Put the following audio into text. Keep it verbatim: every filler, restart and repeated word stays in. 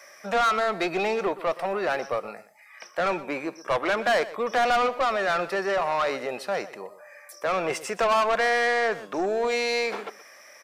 आम बिगिनिंग रू प्रथम रू जानी पारने तेणु प्रॉब्लम टा एक्यूट है बेलू आम जानूचे हाँ ये जिनस तेणु निश्चित भाव दुई